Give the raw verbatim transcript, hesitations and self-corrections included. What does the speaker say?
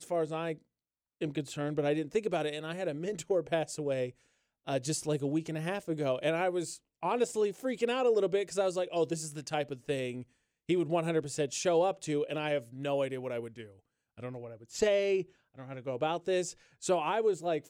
as far as I am concerned, but I didn't think about it. And I had a mentor pass away uh, just like a week and a half ago. And I was honestly freaking out a little bit because I was like, oh, this is the type of thing he would one hundred percent show up to. And I have no idea what I would do. I don't know what I would say. I don't know how to go about this. So I was like